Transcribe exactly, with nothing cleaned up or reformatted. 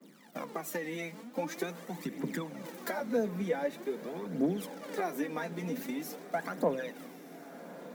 É uma parceria constante, por quê? Porque eu, cada viagem que eu dou, eu busco trazer mais benefícios para Catolé.